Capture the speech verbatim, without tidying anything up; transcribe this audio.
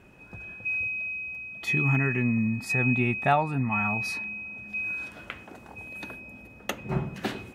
two hundred seventy-eight thousand miles.